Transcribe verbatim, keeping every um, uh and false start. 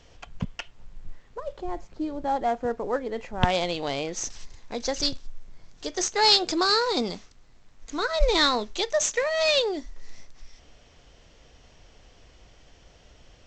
My cat's cute without effort, but we're gonna try anyways. Alright, Jesse, get the string, come on! Come on now, get the string!